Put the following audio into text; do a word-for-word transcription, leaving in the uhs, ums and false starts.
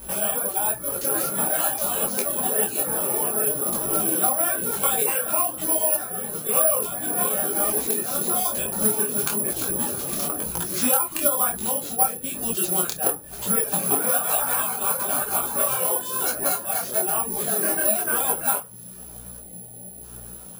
See, I feel like most white people just want to die.